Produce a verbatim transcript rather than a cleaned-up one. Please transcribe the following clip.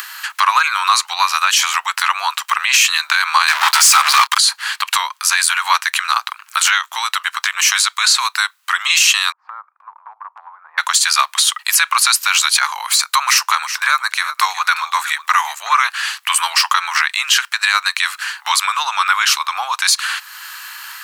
Паралельно у нас була задача зробити ремонт у приміщенні, де має бути сам запис. Тобто заізолювати кімнату. Адже коли тобі потрібно щось записувати, приміщення – це ну, добра половина якості запису. І цей процес теж затягувався. То ми шукаємо підрядників, то ведемо довгі переговори, то знову шукаємо вже інших підрядників, бо з минулими не вийшло домовитись.